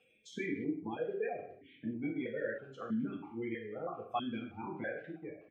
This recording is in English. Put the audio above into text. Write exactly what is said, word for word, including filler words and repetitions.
signaled by the devil. And many Americans are not really allowed to find out how bad it can get.